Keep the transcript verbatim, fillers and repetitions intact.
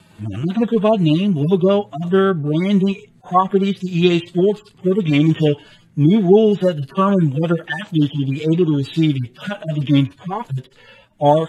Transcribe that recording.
Now, I'm not going to provide name, logo, other branding properties to E A Sports for the game until new rules that determine whether athletes will be able to receive a cut of the game's profits are